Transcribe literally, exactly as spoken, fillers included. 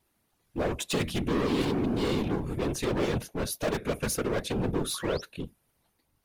"Nauczycielki były jej mniej lub więcej obojętne, stary profesor łaciny był słodki."